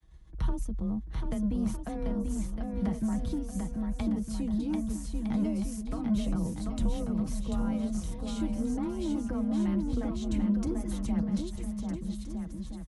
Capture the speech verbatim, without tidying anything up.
possible that these earls, that marquis, and the two dukes, and their staunch old Tory squires should remain in government pledged to disestablish